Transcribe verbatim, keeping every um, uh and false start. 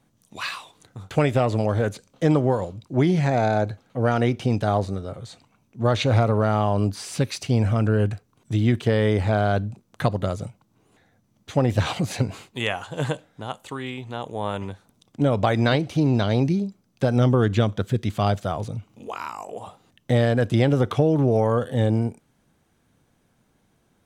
Wow. twenty thousand warheads in the world. We had around eighteen thousand of those. Russia had around sixteen hundred. The U K had a couple dozen. twenty thousand. Yeah. Not three, not one. No, by nineteen ninety, that number had jumped to fifty-five thousand. Wow. And at the end of the Cold War in